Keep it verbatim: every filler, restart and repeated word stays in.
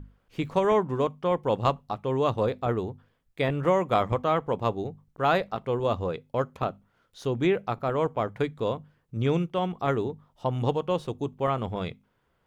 শিখৰৰ দূৰত্বৰ প্ৰভাৱ আঁতৰোৱা হয় আৰু কেন্দ্ৰৰ গাঢ়তাৰ প্ৰভাৱো প্ৰায় আঁতৰোৱা হয়, অৰ্থাৎ ছবিৰ আকাৰৰ পাৰ্থক্য নূন্যতম আৰু সম্ভৱতঃ চকুত পৰা নহয়।